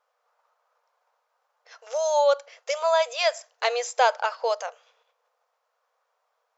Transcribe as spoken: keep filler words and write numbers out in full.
Вот, ты молодец, Амистад Охота.